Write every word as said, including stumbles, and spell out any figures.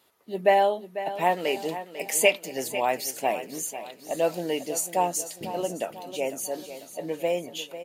Lebel apparently accepted his wife's claims and openly discussed killing Doctor Jensen in revenge.